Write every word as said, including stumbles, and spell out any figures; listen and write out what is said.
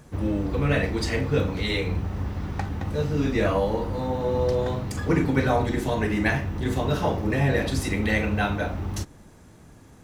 กูก็ไม่เป็นไรเดี๋ยวกูใช้เผื่อของเองก็คือเดี๋ยวโอ้เดี๋ยวกูไปลองยูนิฟอร์มเลยดีไหมยูนิฟอร์มก็เข้าของกูแน่เลยชุดสีแดงๆดำๆแบบ